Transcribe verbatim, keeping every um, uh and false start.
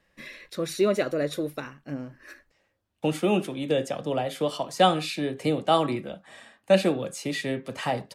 从实用角度来出发，嗯，从实用主义的角度来说，好像是挺有道理的，但是我其实不太